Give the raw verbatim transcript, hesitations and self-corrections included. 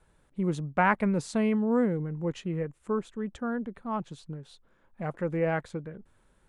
He was back in the same room in which he had first returned to consciousness after the accident.